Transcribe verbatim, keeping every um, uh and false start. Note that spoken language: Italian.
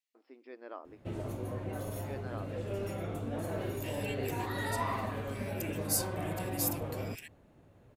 anzi in generale, in generale. La possibilità di staccare.